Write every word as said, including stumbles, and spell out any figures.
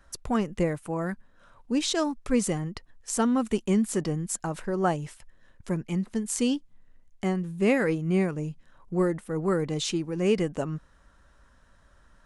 point, therefore, we shall present some of the incidents of her life, from infancy, and very nearly word for word as she related them.